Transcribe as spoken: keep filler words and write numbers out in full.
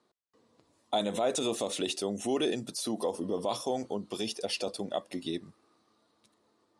Eine weitere Verpflichtung wurde in Bezug auf Überwachung und Berichterstattung abgegeben.